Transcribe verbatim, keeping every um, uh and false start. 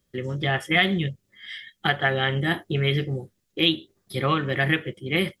salimos ya hace años a Taganga y me dice como, hey, quiero volver a repetir esto.